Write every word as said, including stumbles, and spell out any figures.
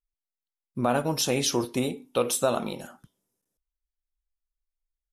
Van aconseguir sortir tots de la mina.